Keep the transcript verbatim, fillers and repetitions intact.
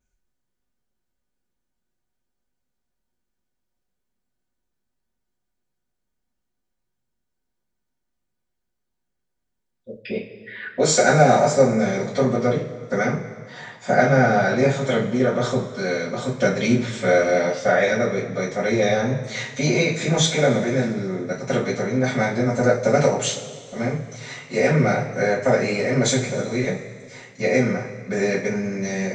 أوكي. بُص، أنا أصلًا دكتور بيطري تمام، فأنا ليّا فترة كبيرة باخد باخد تدريب في في عيادة بي بيطرية يعني. في إيه، في مشكلة ما بين الدكاترة البيطريين إن إحنا عندنا تلا تلاتة option تمام، يا إما آآ بتاع ده إيه، يا إما شركة أدوية، يا إما ب بن